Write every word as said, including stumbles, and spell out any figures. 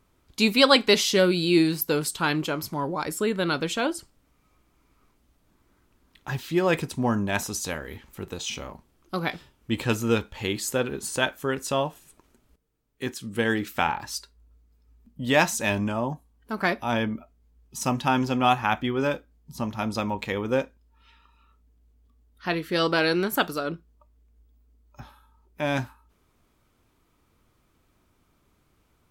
Do you feel like this show used those time jumps more wisely than other shows? I feel like it's more necessary for this show. Okay. Because of the pace that it's set for itself, it's very fast. Yes and no. Okay. I'm sometimes I'm not happy with it. Sometimes I'm okay with it. How do you feel about it in this episode? Eh.